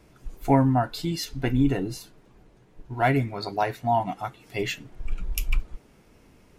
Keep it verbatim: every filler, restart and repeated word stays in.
For Marquise Benitez, writing was a lifelong occupation.